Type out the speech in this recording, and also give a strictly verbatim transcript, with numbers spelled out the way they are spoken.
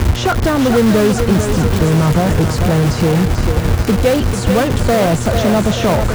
Shut down the windows instantly, Mother, explains Hume. The gates won't bear such another shock.